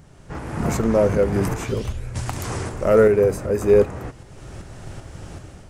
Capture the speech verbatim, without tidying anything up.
I should not have used the shield. Ah, there it is. I see it.